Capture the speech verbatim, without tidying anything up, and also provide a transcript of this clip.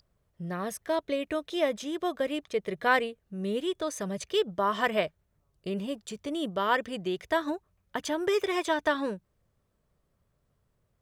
Nazca प्लेटों की अजीबो गरीब चित्रकारी मेरी तो समझ के बाहर है। इन्हें जितनी बार भी देखता हूँ, अचंभित रह जाता हूँ।